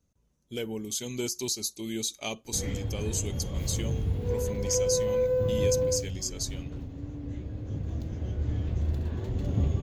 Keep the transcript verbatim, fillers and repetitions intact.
La evolución de estos estudios ha posibilitado su expansión, profundización y especialización.